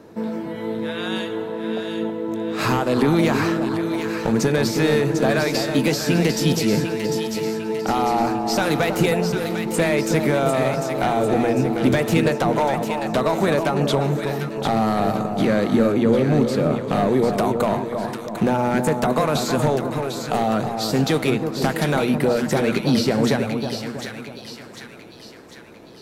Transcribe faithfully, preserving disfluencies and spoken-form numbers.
哈利路亚！我们真的是来到一个新的季节啊、呃！上礼拜天，在这个呃我们礼拜天的祷告祷告会的当中啊、呃，也有有位牧者啊、呃、为我祷告。那在祷告的时候啊、呃，神就给他看到一个这样的一个意象，我想。